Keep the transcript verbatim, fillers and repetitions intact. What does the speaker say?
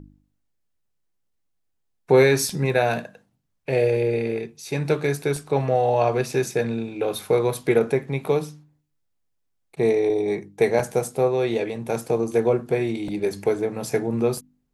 Pues mira, eh, siento que esto es como a veces en los fuegos pirotécnicos, que te gastas todo y avientas todos de golpe y después de unos segundos